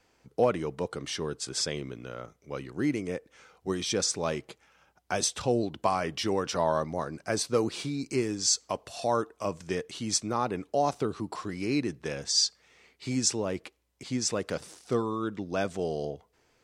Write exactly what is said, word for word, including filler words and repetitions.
audiobook, I'm sure it's the same in the, while you're reading it, where he's just like, as told by George R. R. Martin, as though he is a part of the, he's not an author who created this. He's like, he's like a third level